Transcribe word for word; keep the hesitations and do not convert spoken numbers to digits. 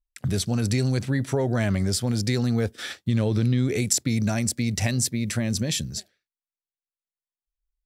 This one is dealing with reprogramming. This one is dealing with, you know, the new eight speed, nine speed, ten speed transmissions.